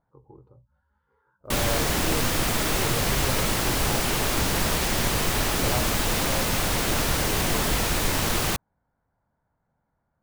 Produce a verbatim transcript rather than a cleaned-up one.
какую-то.